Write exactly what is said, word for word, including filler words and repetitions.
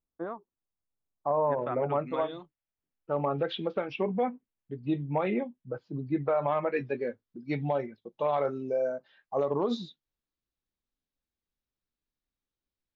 ميه. اه ينفع لو اعمله ما انت ما بميه؟ لو ما عندكش مثلا شوربه، بتجيب ميه، بس بتجيب بقى معاها مرقه دجاج، بتجيب ميه تحطها على ال- على الرز.